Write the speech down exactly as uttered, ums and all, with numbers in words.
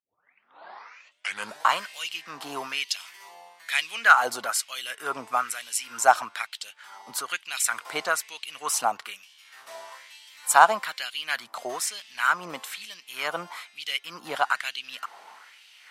Einen einäugigen Geometer. Kein Wunder also, dass Euler irgendwann seine sieben Sachen packte und zurück nach Sankt Petersburg in Russland ging. Zarin Katharina die Große nahm ihn mit vielen Ehren wieder in ihre Akademie auf.